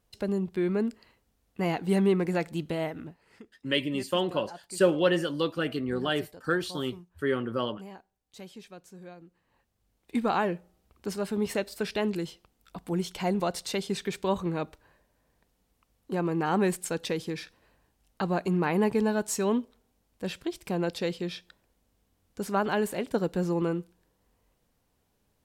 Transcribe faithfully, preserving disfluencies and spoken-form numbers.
bei den Böhmen. Naja, wir haben immer gesagt, die B A M. Making these phone calls. So what does it look like in your life personally for your own development? Naja, Tschechisch war zu hören. Überall. Das war für mich selbstverständlich, obwohl ich kein Wort Tschechisch gesprochen habe. Ja, mein Name ist zwar Tschechisch, aber in meiner Generation, da spricht keiner Tschechisch. Das waren alles ältere Personen.